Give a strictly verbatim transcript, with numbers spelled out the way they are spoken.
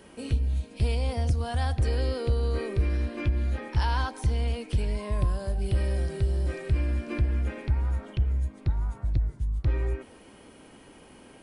Here's what I'll do, I'll take care of you.